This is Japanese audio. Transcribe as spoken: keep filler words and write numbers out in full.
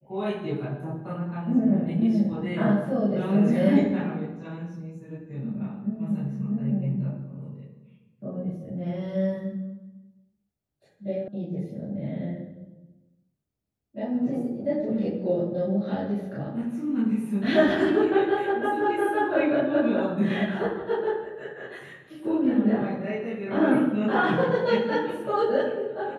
怖いっていうか、雑多な感じのメキシコで、あ、そうですラウンジ入ったね。らめっちゃ安心するっていうのが、まさにその体験だったので。そうですね。それいいですよね。ラウンジだと結構飲む派ですか？あ、そうなんですよね。お酒お酒すごい飲むので。飛行機の中に大体ベロベロになってるんで。そうなんだ。